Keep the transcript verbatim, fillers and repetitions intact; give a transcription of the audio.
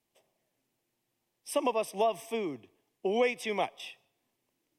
Some of us love food way too much.